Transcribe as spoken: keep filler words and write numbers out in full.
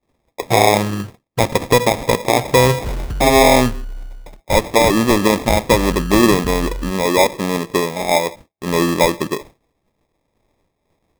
Um, like a step-by-step process. Um, I thought you just gonna kind of start with the boot and then, you know, y'all can into how, you know, you guys like it.